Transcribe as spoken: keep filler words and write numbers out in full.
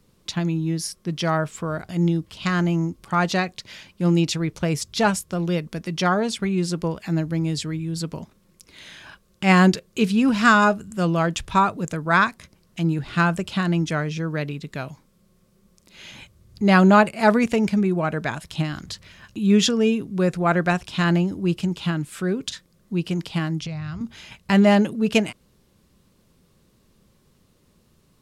Time you use the jar for a new canning project, you'll need to replace just the lid, but the jar is reusable and the ring is reusable. And if you have the large pot with a rack and you have the canning jars, you're ready to go. Now, not everything can be water bath canned. Usually with water bath canning, we can can fruit, we can can jam, and then we can